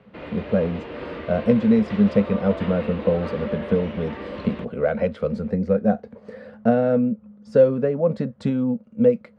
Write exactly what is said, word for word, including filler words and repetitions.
your planes. Uh, engineers have been taken out of management roles and have been filled with people who ran hedge funds and things like that. Um, so they wanted to make